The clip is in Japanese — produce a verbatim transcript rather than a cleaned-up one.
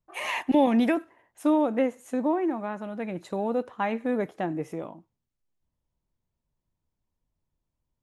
もう二度、そうで、すごいのが、その時にちょうど台風が来たんですよ。